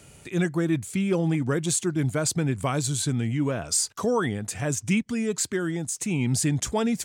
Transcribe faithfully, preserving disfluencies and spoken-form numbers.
Integrated fee-only registered investment advisors in the U S, Corient has deeply experienced teams in twenty-three